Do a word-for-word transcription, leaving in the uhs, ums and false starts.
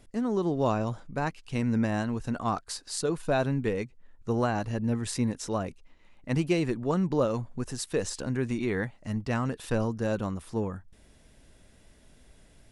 In a little while, back came the man with an ox so fat and big, the lad had never seen its like, and he gave it one blow with his fist under the ear, and down it fell dead on the floor.